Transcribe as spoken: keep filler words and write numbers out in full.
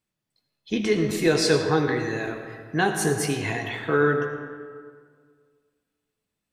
He didn't feel so hungry, though, not since he had heard